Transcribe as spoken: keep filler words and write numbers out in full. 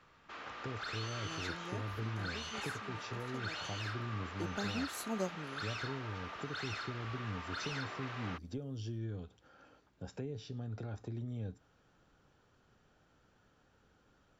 Et parut s'endormir. Кто такой Херобрин? Зачем он следит? Где он живет? Настоящий Майнкрафт или нет?